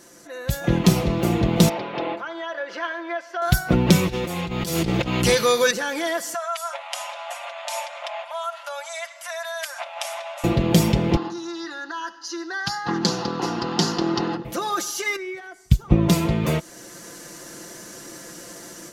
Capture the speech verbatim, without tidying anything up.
계곡을 향해서 멍덩이 뜨는 이른 아침에 도시에서